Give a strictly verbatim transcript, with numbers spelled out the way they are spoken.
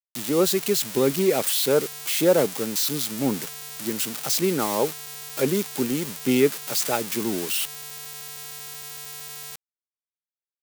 यह अकिस बागी अफसर शेर अफगन सज मुंड यम सुंद असली नाव अली कुली बेग अस्ताद जुलूस।